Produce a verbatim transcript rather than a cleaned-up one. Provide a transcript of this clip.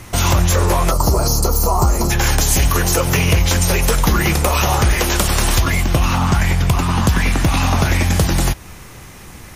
Hunter on a quest to find secrets of the ancients, leave the greed behind. Greed behind, behind, behind.